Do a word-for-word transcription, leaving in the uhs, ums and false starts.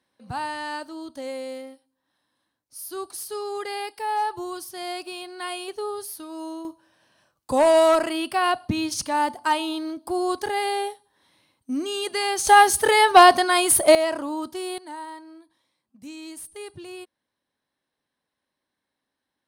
badute. Zuk zure kabuz egin nahi duzu, korrika pixkat hain kutre, ni desastre bat naiz errutinan, disiplina.